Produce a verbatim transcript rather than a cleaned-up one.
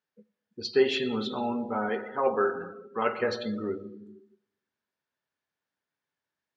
The station was owned by Halliburton Broadcasting Group.